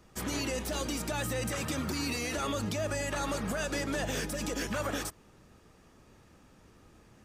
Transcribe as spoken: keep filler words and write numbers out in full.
Need it, tell these guys that they can beat it. I'ma get it, I'ma grab it, man. Take it, never.